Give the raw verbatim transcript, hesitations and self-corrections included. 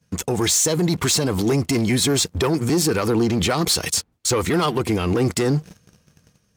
Over seventy percent of LinkedIn users don't visit other leading job sites. So if you're not looking on LinkedIn,